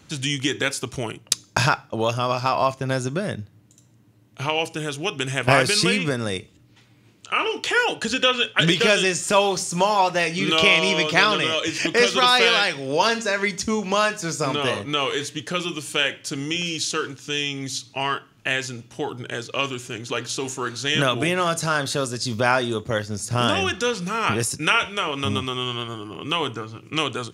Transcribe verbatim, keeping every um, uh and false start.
do you get? That's the point. How, well, how how often has it been? How often has what been? Have has I been late? Has she been late? I don't count because it doesn't. It because doesn't, it's so small that you no, can't even count no, no, no. it. It's, it's probably fact, like once every two months or something. No, no, it's because of the fact. To me, certain things aren't as important as other things. Like, so for example, no, being on time shows that you value a person's time. No, it does not. This, not no no no no no no no no no no. No, it doesn't. No, it doesn't.